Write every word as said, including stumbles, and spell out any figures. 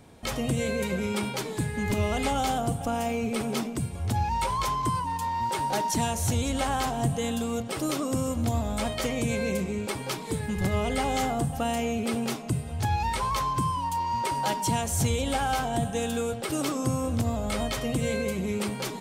भोला पाई अच्छा सिला देलू तू मते भोला पाई अच्छा सिला देलू तू मते।